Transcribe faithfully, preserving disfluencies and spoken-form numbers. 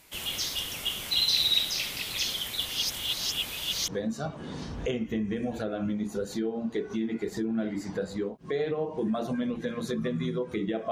Entendemos a la administración que tiene que ser una licitación, pero pues más o menos tenemos entendido que ya